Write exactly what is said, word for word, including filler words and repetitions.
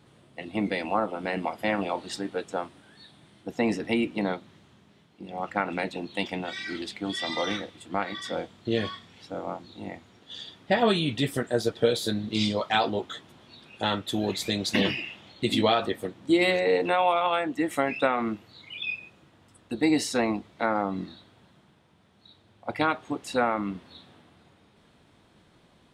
and him being one of them, and my family obviously. But um, the things that he, you know, you know, I can't imagine thinking that you just killed somebody that was your mate. So yeah, so um, yeah. How are you different as a person in your outlook um, towards things now? If you are different? Yeah, no, I am different. Um, the biggest thing, um, I can't put. Um,